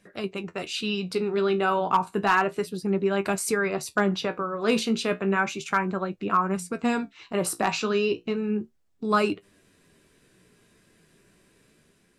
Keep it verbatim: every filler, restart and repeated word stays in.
I think that she didn't really know off the bat if this was going to be like a serious friendship or relationship. And now she's trying to like be honest with him. And especially in light